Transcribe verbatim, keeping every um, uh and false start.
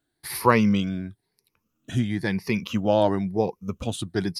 framing who you then think you are and what the possibilities